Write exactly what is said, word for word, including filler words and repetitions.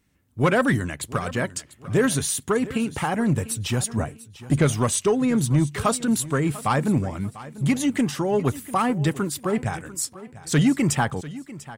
Whatever your next project, there's a spray paint pattern that's just right. Because Rust-Oleum's new Custom Spray five in one gives you control with five different spray patterns. So you can tackle